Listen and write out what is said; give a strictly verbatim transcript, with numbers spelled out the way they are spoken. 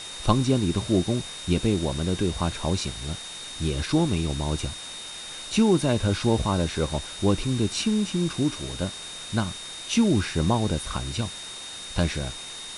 房间里的护工也被我们的对话吵醒了，也说没有猫叫。就在他说话的时候，我听得清清楚楚的，那就是猫的惨叫。但是